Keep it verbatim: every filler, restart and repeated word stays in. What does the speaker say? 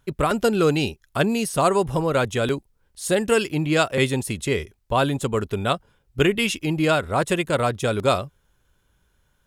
ఈ ప్రాంతంలోని అన్ని సార్వభౌమ రాజ్యాలు సెంట్రల్ ఇండియా ఏజెన్సీచే పాలించబడుతున్న బ్రిటిష్ ఇండియా రాచరిక రాజ్యాలుగా.